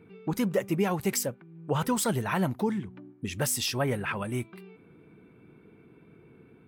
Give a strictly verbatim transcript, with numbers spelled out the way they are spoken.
وتبدأ تبيع وتكسب، وهتوصل للعالم كله مش بس الشوية اللي حواليك.